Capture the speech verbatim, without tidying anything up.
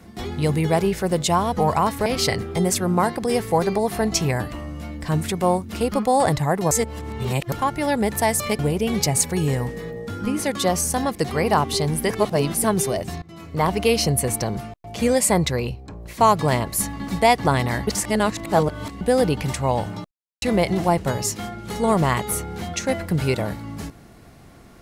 You'll be ready for the job or operation in this remarkably affordable Frontier. Comfortable, capable, and hardworking, a popular midsize pick waiting just for you. These are just some of the great options this comes with: navigation system, keyless entry, fog lamps, bed liner, stability control, intermittent wipers, floor mats, trip computer.